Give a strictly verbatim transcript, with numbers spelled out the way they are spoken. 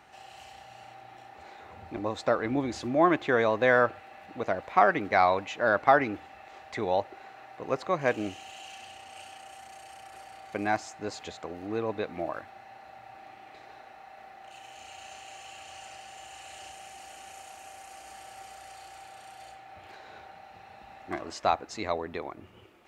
And we'll start removing some more material there with our parting gouge, or our parting tool. But let's go ahead and finesse this just a little bit more. All right, let's stop it, see how we're doing.